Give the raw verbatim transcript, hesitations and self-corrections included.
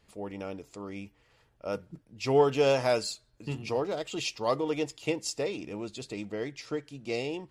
forty-nine to three. Uh, Georgia has mm-hmm. Georgia actually struggled against Kent State. It was just a very tricky game.